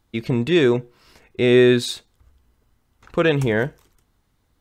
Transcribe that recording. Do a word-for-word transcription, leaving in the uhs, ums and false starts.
you can do is put in here